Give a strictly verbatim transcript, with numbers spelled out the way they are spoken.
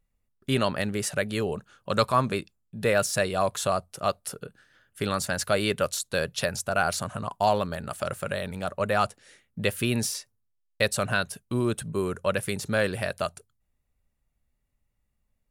inom en viss region. Och då kan vi dels säga också att, att finlandssvenska idrottsstödtjänster är sådana allmänna för föreningar. Och det är att det finns ett sådant här utbud och det finns möjlighet att